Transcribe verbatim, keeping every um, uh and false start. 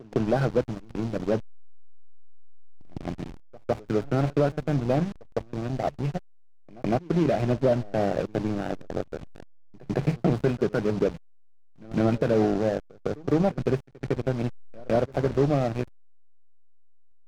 كلها بجد مهمين بجد يعني بس انا في الوقت كان بلان كمان بعديها نابولي. لا هناك بقى انت ايطاليا انت كده وصلت ايطاليا بجد. انما انت لو في روما كنت لسه كده كده فاهم ايه تعرف حاجه روما هي